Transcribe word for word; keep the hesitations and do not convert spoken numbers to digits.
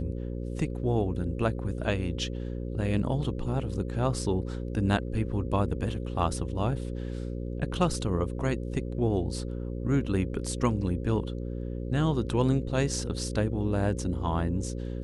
thick-walled and black with age, lay an older part of the castle than that peopled by the better class of life, a cluster of great thick walls, rudely but strongly built, now the dwelling place of stable lads and hinds,